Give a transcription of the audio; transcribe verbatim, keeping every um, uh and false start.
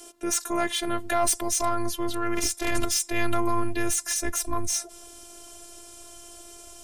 This collection of gospel songs was released in a standalone disc six months